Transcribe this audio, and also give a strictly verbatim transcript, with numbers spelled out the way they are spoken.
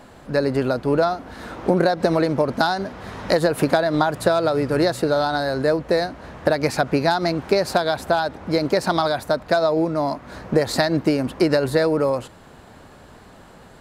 de legislatura. Un repte molt important és el ficar en marxa l'auditoria ciutadana del deute perquè sapiguem en què s'ha gastat i en què s'ha malgastat cada un dels cèntims i dels euros